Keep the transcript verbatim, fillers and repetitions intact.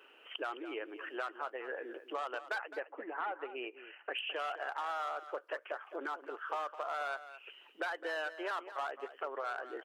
إسلامية من خلال هذه الإطلالة بعد كل هذه الشائعات والتكهنات الخاطئة، بعد قيام قائد الثورة